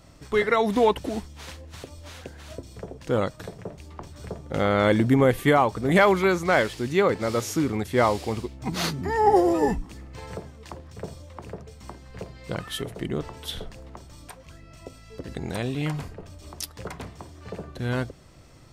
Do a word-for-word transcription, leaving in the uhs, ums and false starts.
Поиграл в дотку. Так. А, любимая фиалка. Ну, я уже знаю, что делать. Надо сыр на фиалку. Он такой... Так, все, вперед. Погнали. Так.